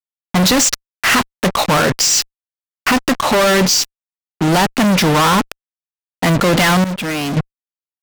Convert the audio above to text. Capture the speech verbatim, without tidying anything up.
and just pat the cords. Pat the cords, let them drop, and go down the drain.